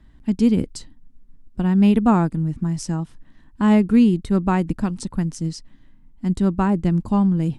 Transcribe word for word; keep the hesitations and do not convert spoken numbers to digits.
I did it, but I made a bargain with myself. I agreed to abide the consequences, and to abide them calmly.